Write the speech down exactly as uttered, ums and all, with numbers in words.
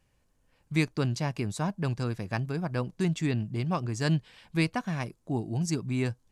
Việc tuần tra kiểm soát đồng thời phải gắn với hoạt động tuyên truyền đến mọi người dân về tác hại của uống rượu bia